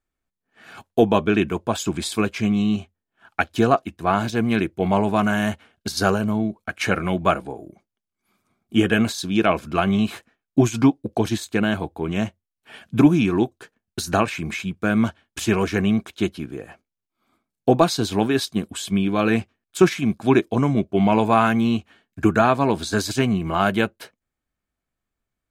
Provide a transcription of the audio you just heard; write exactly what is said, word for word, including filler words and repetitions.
Oba byli do pasu vysvlečení a těla i tváře měli pomalované zelenou a černou barvou. Jeden svíral v dlaních uzdu ukořistěného koně, druhý luk s dalším šípem přiloženým k tětivě. Oba se zlověstně usmívali, což jim kvůli onomu pomalování dodávalo vzezření mláďat